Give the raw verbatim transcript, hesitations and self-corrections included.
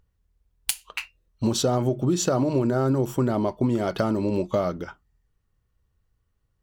musanvu kubisaamu munaana ofuna amakumi ataano mu mukaaga.